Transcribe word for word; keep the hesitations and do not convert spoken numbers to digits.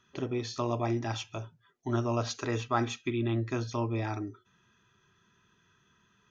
a través de la vall d'Aspa, una de les tres valls pirinenques del Bearn.